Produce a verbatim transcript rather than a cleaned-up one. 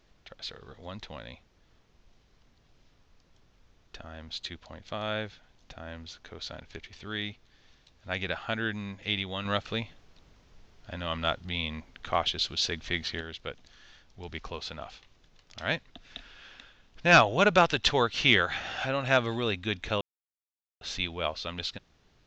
Try server one twenty times two point five times cosine of fifty-three, and I get one hundred eighty-one roughly. I know I'm not being cautious with sig figs here, but we'll be close enough. All right. Now, what about the torque here? I don't have a really good color to see well, so I'm just going